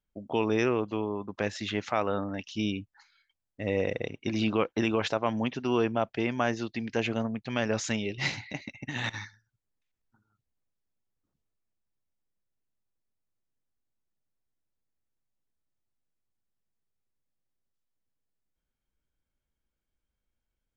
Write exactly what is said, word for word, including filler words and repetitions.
o goleiro do, do P S G falando, né, que é, ele, go- ele gostava muito do Mbappé, mas o time tá jogando muito melhor sem ele.